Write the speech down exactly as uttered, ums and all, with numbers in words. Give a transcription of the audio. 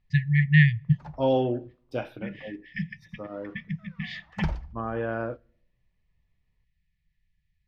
right now. Oh, definitely. So my uh